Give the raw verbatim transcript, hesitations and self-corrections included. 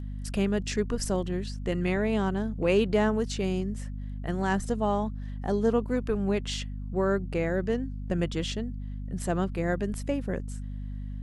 came a troop of soldiers, then Mariana, weighed down with chains, and last of all, a little group in which were Garabin, the magician, and some of Garabin's favorites.